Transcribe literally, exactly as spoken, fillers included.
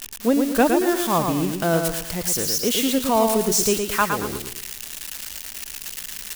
When Governor Hobby of Texas issues a call for the state cavalry,